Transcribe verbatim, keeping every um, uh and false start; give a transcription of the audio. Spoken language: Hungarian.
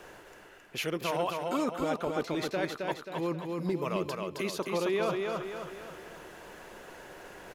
És ha, ha ők már kapitalisták, akkor mi marad? Észak-Korea?